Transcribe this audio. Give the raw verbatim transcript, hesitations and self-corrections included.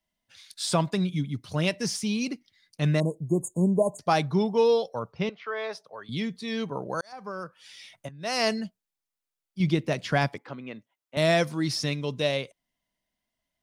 something you, you plant the seed and then it gets indexed by Google or Pinterest or YouTube or wherever. And then you get that traffic coming in every single day.